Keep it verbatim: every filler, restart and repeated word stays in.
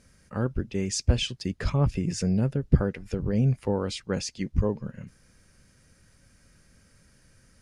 Arbor Day Specialty Coffee is another part of the Rainforest Rescue Program.